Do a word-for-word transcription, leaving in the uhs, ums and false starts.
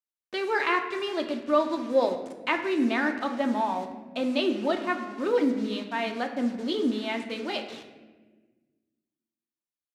They were after me like a drove of wolves, every merit of them all, and they would have ruined me if I had let them bleed me as they wished.